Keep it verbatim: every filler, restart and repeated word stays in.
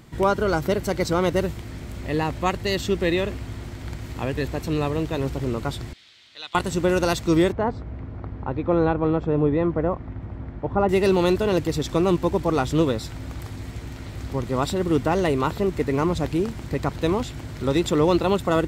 cuatro, la cercha que se va a meter en la parte superior. A ver, que le está echando la bronca, no está haciendo caso. En la parte superior de las cubiertas. Aquí con el árbol no se ve muy bien, pero ojalá llegue el momento en el que se esconda un poco por las nubes, porque va a ser brutal la imagen que tengamos aquí, que captemos. Lo dicho, luego entramos para ver